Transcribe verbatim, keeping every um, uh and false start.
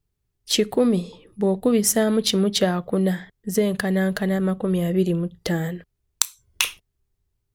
Kikumi bw'okubisaamu kimu kyakuna zenkanankana makumi abiri mu ttaano.